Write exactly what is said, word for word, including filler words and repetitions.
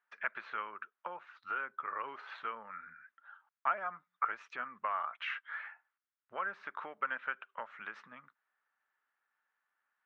episode of The Growth Zone. I am Christian Bartsch. What is the core benefit of listening?